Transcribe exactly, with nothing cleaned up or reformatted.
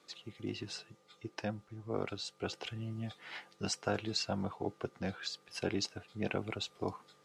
Экономический кризис и темпы его распространения застали самых опытных специалистов мира врасплох.